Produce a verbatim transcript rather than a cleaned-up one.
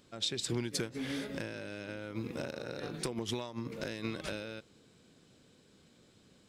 zestig minuten, uh, uh, Thomas Lam en uh